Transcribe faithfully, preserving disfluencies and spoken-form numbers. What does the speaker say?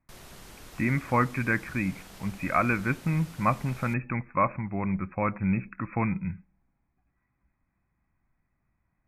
Dem folgte der Krieg, und Sie alle wissen, Massenvernichtungswaffen wurden bis heute nicht gefunden.